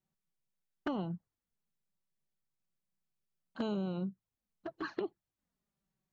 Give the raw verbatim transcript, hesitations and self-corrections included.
ค่ะเออ